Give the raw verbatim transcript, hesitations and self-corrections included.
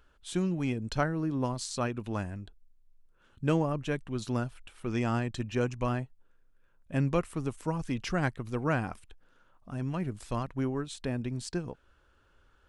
Soon we entirely lost sight of land. No object was left for the eye to judge by, and but for the frothy track of the raft, I might have thought we were standing still.